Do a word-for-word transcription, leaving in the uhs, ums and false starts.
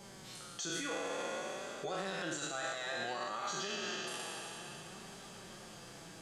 to fuel. What happens if I add more oxygen?